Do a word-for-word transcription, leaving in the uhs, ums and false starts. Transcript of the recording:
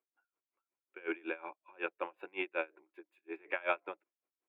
pöydille ja hajottamassa niitä, mutta sit, sekään ei välttämättä